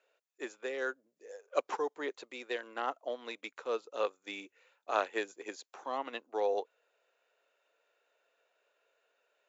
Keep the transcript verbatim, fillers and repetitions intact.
is there appropriate to be there not only because of the uh, his his prominent role